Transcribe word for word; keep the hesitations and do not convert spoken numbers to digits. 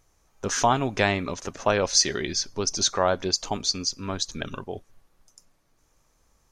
The final game of the playoff series was described as Thompson's most memorable.